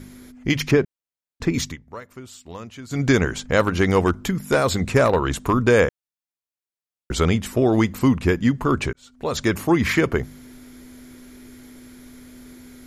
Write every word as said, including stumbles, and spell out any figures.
Each kit tasty breakfasts, lunches, and dinners, averaging over two thousand calories per day. On each four-week food kit you purchase, plus get free shipping.